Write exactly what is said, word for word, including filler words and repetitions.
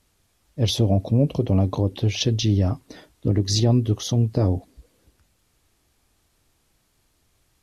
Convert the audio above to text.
Elle se rencontre dans la grotte Shejia dans le xian de Songtao.